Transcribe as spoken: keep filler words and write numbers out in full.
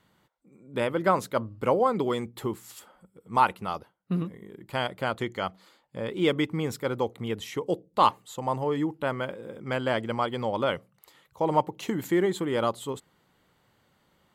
det är väl ganska bra ändå i en tuff marknad. Mm. Kan, kan jag tycka. E B I T minskade dock med tjugoåtta. Så man har ju gjort det med, med lägre marginaler. Kollar man på Q fyra isolerat så